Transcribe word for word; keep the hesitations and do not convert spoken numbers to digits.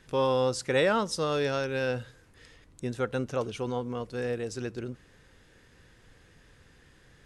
På Skreia, så vi har uh, innført en tradisjon om at vi reiser litt rundt.